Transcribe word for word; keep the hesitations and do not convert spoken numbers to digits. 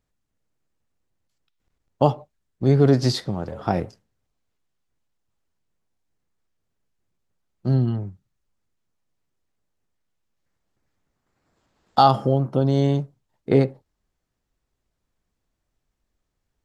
あ、ウイグル自治区まで。はい。うんうん。あ、本当に。え、